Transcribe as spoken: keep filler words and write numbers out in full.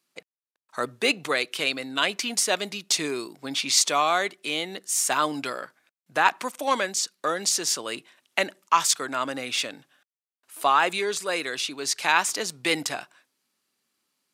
Her big break came in nineteen seventy-two when she starred in Sounder. That performance earned Cicely an Oscar nomination. Five years later, she was cast as Binta